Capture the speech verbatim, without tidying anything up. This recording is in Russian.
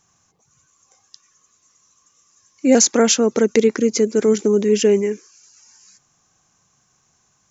Я спрашивал про перекрытие дорожного движения.